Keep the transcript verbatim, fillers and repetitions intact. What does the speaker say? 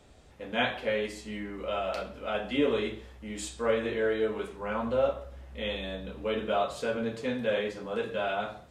In that case, you uh, ideally you spray the area with Roundup and wait about seven to ten days and let it die.